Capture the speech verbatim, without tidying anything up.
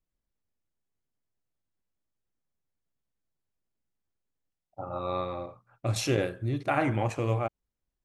啊啊，是你打羽毛球的话。